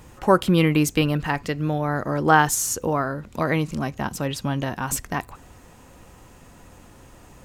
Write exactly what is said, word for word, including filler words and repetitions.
poor communities being impacted more or less or or anything like that. So I just wanted to ask that question.